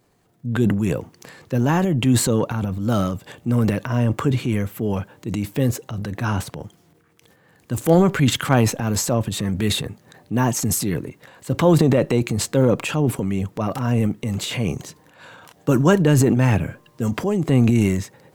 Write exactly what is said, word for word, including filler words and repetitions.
goodwill. The latter do so out of love, knowing that I am put here for the defense of the gospel. The former preach Christ out of selfish ambition, not sincerely, supposing that they can stir up trouble for me while I am in chains. But what does it matter? The important thing is